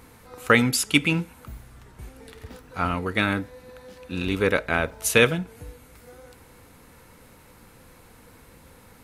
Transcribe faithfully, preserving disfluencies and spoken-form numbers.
frame skipping. Uh, we're gonna leave it at seven.